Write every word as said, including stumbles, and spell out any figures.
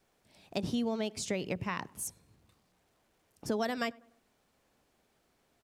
and he will make straight your paths. So what am I